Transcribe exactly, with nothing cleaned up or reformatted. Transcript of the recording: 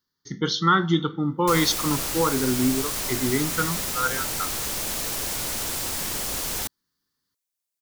Questi personaggi dopo un po' escono fuori dal libro e diventano la realtà.